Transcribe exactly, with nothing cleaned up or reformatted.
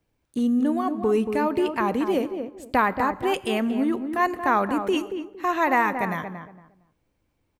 ᱤᱧ ᱱᱚᱣᱟ ᱵᱟᱹᱭ ᱠᱟᱹᱣᱰᱤ ᱟᱹᱨᱤ ᱨᱮ ᱥᱴᱟᱨᱴᱟᱯ ᱨᱮ ᱮᱢ ᱦᱩᱭᱩᱜ ᱠᱟᱱ ᱠᱟᱹᱣᱰᱤ ᱛᱮᱧ ᱦᱟᱦᱟᱲᱟ ᱟᱠᱟᱱᱟ ᱾